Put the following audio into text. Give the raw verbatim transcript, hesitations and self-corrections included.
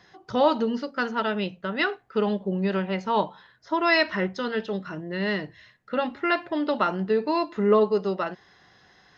더 능숙한 사람이 있다면 그런 공유를 해서 서로의 발전을 좀 갖는 그런 플랫폼도 만들고 블로그도 만